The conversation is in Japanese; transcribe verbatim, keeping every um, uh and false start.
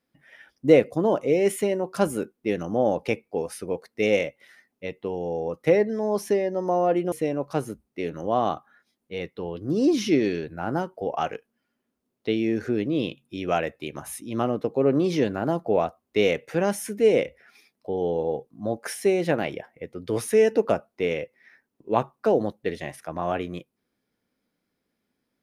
で、この衛星の数っていうのも結構すごくて、えっと、天王星の周りの星の数っていうのは、えっと、にじゅうななこあるっていう風に言われています。今のところにじゅうななこあって、プラスで、こう、木星じゃないや、えっと、土星とかって輪っかを持ってるじゃないですか、周りに。